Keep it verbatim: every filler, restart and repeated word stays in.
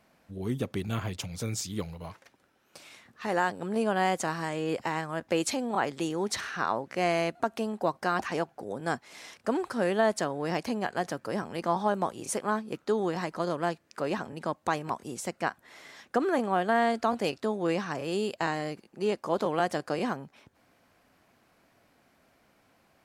會入邊咧係重新使用噶噃。係啦，咁呢個呢就係誒我哋被稱為鳥巢嘅北京國家體育館啊。咁佢呢就會喺聽日呢就舉行呢個開幕儀式啦，亦都會喺嗰度呢舉行呢個閉幕儀式噶。咁另外呢，當地亦都會喺誒呢嗰度呢就舉行